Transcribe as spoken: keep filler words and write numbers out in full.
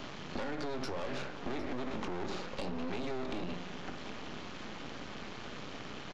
Miracle Drive, Redwood Grove, and Mayo Inn.